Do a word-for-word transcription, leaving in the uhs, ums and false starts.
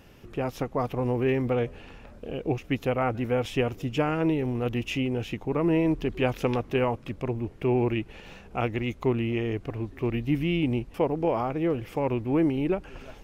Piazza quattro novembre eh, ospiterà diversi artigiani, una decina sicuramente, Piazza Matteotti produttori agricoli e produttori di vini, Foro Boario, il Foro duemila,